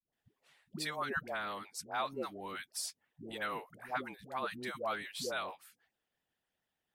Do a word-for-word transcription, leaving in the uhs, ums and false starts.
two hundred pounds, out in the woods, you know, having to probably do it by yourself.